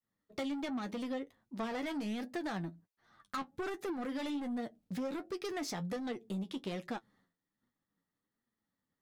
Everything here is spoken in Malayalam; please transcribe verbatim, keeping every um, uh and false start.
ഹോട്ടലിന്റെ മതിലുകൾ വളരെ നേർത്തതാണ്. അപ്പുറത്തെ മുറികളിൽ നിന്ന് വെറുപ്പിക്കുന്ന ശബ്ദങ്ങൾ എനിക്ക് കേൾക്കാം.